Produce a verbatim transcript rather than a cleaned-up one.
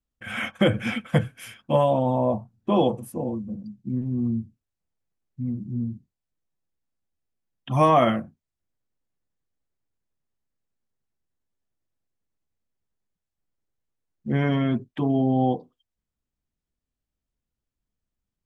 ああ、そう、そうね。うん、うん、うん。はい。えーっと、